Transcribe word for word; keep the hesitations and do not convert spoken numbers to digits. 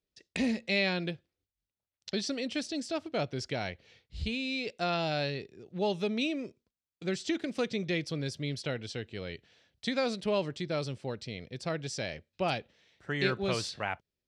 And there's some interesting stuff about this guy. He, uh, well, the meme, there's two conflicting dates when this meme started to circulate. two thousand twelve or two thousand fourteen. It's hard to say, but pre or post rap.